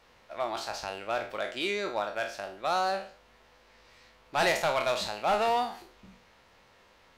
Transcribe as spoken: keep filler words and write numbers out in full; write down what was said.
Vamos a salvar por aquí, guardar, salvar. Vale, está guardado, salvado.